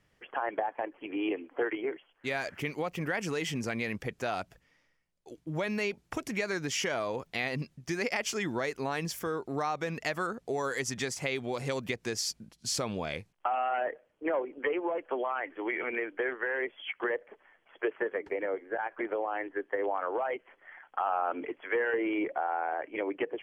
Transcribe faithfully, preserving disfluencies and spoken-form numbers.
first time back on T V in thirty years. Yeah, well, congratulations on getting picked up. When they put together the show, and do they actually write lines for Robin ever, or is it just, hey, well, he'll get this some way? Uh, no, they write the lines. We, I mean, they're very script specific. They know exactly the lines that they want to write. Um, it's very, uh, you know, we get the